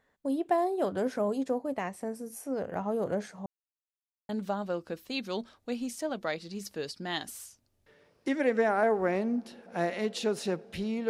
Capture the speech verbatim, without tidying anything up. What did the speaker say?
我一般有的时候一周会打三四次，然后有的时候 and Wawel Cathedral, where he celebrated his first Mass. Even if I went, I ate just a peel